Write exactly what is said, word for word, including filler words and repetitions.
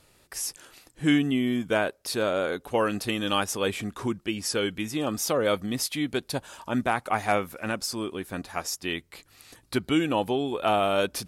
Who knew that uh, quarantine and isolation could be so busy? I'm sorry I've missed you, but uh, I'm back. I have an absolutely fantastic debut novel uh, to